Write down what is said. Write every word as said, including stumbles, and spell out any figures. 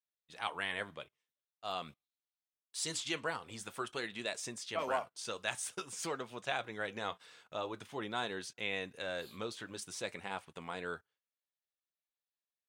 Just outran everybody. Um, since Jim Brown. He's the first player to do that since Jim oh, Brown. Wow. So that's sort of what's happening right now uh, with the 49ers. And uh, Mostert missed the second half with a minor